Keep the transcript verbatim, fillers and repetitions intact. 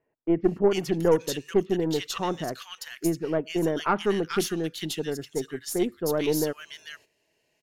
it's important it's to important note to that a kitchen that in this context, context is like in an ashram, the kitchen is considered a sacred space. So I'm in there